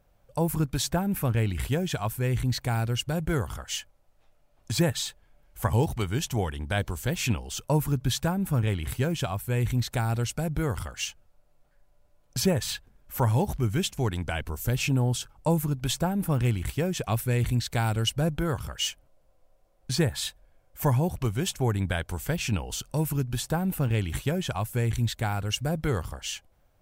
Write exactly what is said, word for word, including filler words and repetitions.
Over het bestaan van religieuze afwegingskaders bij burgers. zes. Verhoog bewustwording bij professionals over het bestaan van religieuze afwegingskaders bij burgers. zes. Verhoog bewustwording bij professionals over het bestaan van religieuze afwegingskaders bij burgers. zes. Verhoog bewustwording bij professionals over het bestaan van religieuze afwegingskaders bij burgers.